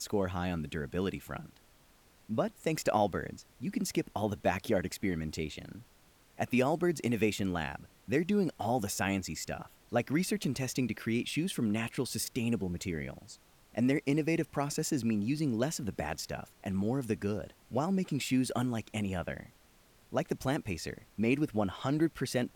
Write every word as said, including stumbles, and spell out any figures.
score high on the durability front. But thanks to Allbirds, you can skip all the backyard experimentation. At the Allbirds Innovation Lab, they're doing all the sciencey stuff, like research and testing to create shoes from natural, sustainable materials. And their innovative processes mean using less of the bad stuff and more of the good, while making shoes unlike any other. Like the Plant Pacer, made with one hundred percent